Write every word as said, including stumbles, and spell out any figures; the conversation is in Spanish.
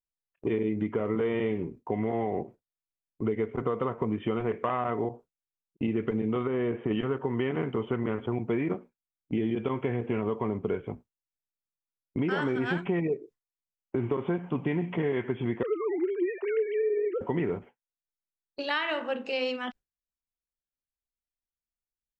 eh, indicarle cómo, de qué se tratan las condiciones de pago y dependiendo de si a ellos les conviene, entonces me hacen un pedido y yo tengo que gestionarlo con la empresa. Mira, me dices Ajá. que entonces tú tienes que especificar la comida. Claro, porque imagínate